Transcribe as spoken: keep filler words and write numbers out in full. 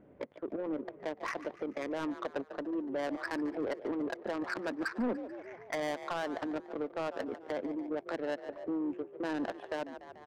الشؤون تحدث للإعلام قبل قليل محامي هيئة شؤون الأسرى محمد محمود قال أن السلطات الإسرائيلية قررت تدفين جثمان الشاب